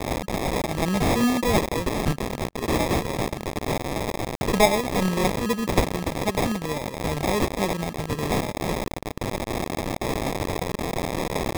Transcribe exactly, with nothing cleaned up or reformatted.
Today, I'm lucky to be present to take on the role as Vice President of the World.